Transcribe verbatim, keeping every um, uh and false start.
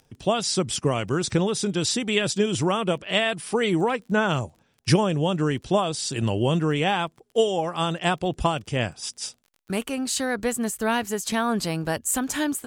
Plus subscribers can listen to C B S News Roundup ad-free right now. Join Wondery Plus in the Wondery app or on Apple Podcasts. Making sure a business thrives is challenging, but sometimes